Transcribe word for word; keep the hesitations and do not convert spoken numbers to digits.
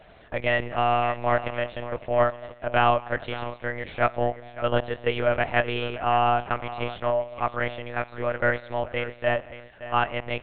Again, uh, Mark had mentioned before about rotations during your shuffle, but let's just say you have a heavy uh, computational operation, you have to do on a very small data set, uh, and make